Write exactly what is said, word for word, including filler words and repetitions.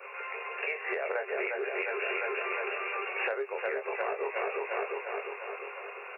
¿Qué se habrá creído? ¿Sabe con qué ha tomado?